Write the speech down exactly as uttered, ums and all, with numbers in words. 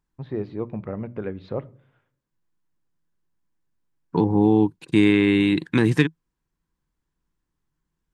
¿no? Si decido comprarme el televisor. Ok. Me dijiste que